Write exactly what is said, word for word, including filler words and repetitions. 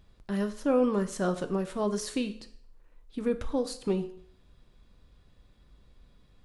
I have thrown myself at my father's feet. He repulsed me.